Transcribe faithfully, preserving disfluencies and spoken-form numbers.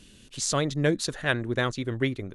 He signed notes of hand without even reading them.